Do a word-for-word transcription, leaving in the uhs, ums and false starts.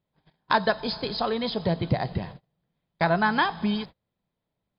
Adab istiqsal ini sudah tidak ada. Karena Nabi